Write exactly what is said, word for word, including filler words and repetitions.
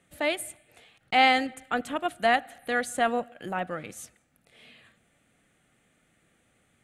interface. And on top of that, there are several libraries.